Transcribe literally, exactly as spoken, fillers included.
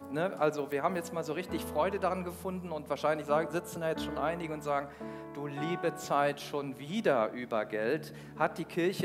Ne? Also wir haben jetzt mal so richtig Freude daran gefunden und wahrscheinlich sagen, sitzen da jetzt schon einige und sagen, du liebe Zeit, schon wieder über Geld. Hat die Kirche